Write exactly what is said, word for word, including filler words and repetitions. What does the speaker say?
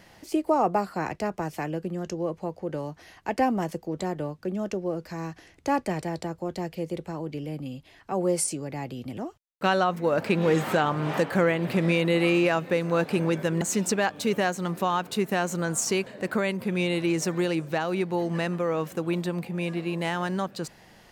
စီကွာဘာခာအတပါစာလကညောတဝအဖို့ခုတော့အတမစကူတာတော့ကညောတဝအခါတတာတာတာကောတာခဲတိတပါအိုဒီလဲနေအဝဲစီဝဒါဒီနေလို့I love working with um, the Karen community. I've been working with them since about two thousand five, two thousand six. The Karen community is a really valuable member of the Wyndham community now, and not just